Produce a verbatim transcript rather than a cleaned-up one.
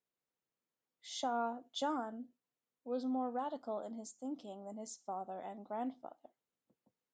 Shah Jahan was more radical in his thinking than his father and grandfather.